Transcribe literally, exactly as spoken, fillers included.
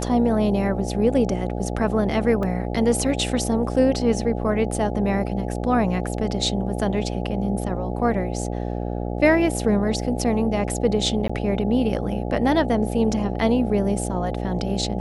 multimillionaire was really dead was prevalent everywhere, and a search for some clue to his reported South American exploring expedition was undertaken in several quarters. Various rumors concerning the expedition appeared immediately, but none of them seemed to have any really solid foundation.